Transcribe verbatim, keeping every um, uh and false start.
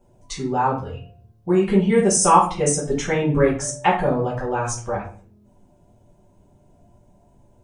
too loudly, where you can hear the soft hiss of the train brakes echo like a last breath.